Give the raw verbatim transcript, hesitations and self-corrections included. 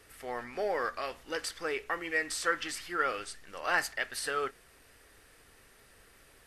for more of Let's Play Army Men Surge's Heroes. In the last episode,